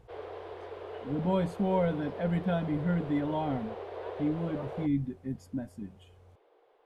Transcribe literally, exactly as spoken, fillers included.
The boy swore that every time he heard the alarm, he would heed its message.